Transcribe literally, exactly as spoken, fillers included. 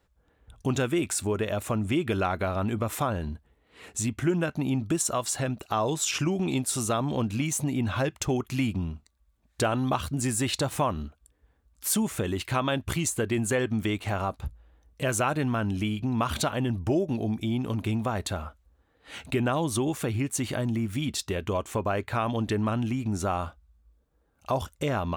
Unterwegs wurde er von Wegelagerern überfallen. Sie plünderten ihn bis aufs Hemd aus, schlugen ihn zusammen und ließen ihn halbtot liegen. Dann machten sie sich davon. Zufällig kam ein Priester denselben Weg herab. Er sah den Mann liegen, machte einen Bogen um ihn und ging weiter. Genau so verhielt sich ein Levit, der dort vorbeikam und den Mann liegen sah. Auch er